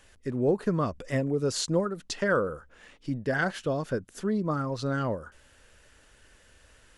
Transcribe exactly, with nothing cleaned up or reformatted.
It woke him up, and with a snort of terror, he dashed off at three miles an hour.